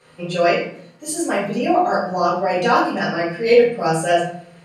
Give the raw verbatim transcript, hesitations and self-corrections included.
Enjoy? This is my video art blog where I document my creative process